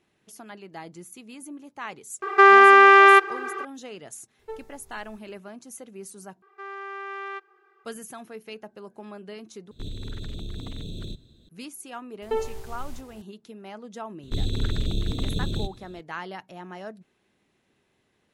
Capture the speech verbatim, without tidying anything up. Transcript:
personalidades civis e militares, brasileiras ou estrangeiras, que prestaram relevantes serviços à... A posição foi feita pelo comandante do vice-almirante Cláudio Henrique Melo de Almeida. Destacou que a medalha é a maior